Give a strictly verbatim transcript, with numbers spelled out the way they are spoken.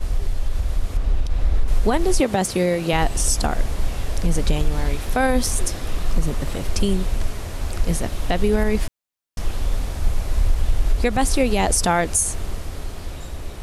When does your best year yet start? Is it January first? Is it the fifteenth? Is it February first? Your best year yet starts